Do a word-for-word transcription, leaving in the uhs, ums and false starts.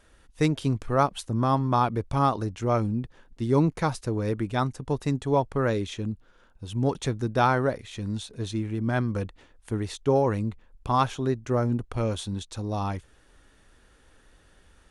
Thinking perhaps the man might be partly drowned, the young castaway began to put into operation as much of the directions as he remembered for restoring partially drowned persons to life.